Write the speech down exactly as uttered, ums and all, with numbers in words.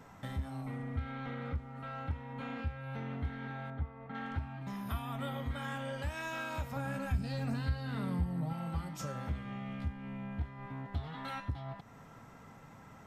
All of my life and I can hound on my trail.